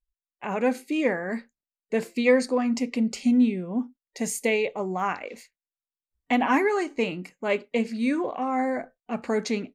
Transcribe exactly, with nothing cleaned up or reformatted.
out of fear, the fear is going to continue to stay alive. And I really think, like, if you are approaching